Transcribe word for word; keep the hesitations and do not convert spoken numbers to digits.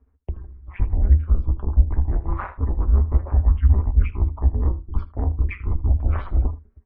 Przy modlitwie za darów drogowych sterowania prowadziły również dodatkowe bezpłatne przyjazdy posłów.